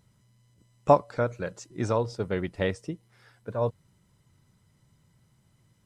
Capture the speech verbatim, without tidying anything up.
Pork cutlet is also very tasty, but also